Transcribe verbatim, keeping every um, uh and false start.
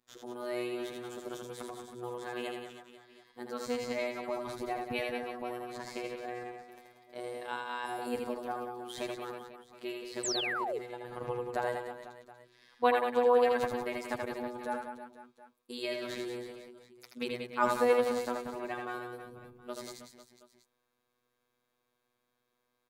uno de ellos y nosotros mismos no lo sabíamos. Entonces eh, no podemos tirar piedras, no podemos hacer eh, eh, a ir contra un ser humano que seguramente tiene la mejor voluntad de la mundo. Bueno, yo voy a responder esta pregunta y es lo siguiente. Miren, a ustedes los están programando los